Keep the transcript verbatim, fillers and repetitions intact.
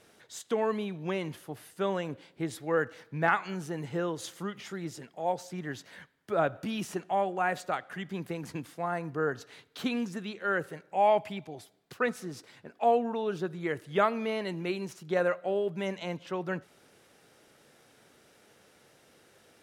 Stormy wind fulfilling his word. Mountains and hills, fruit trees and all cedars. Uh, beasts and all livestock, creeping things and flying birds. Kings of the earth and all peoples. Princes and all rulers of the earth. Young men and maidens together. Old men and children.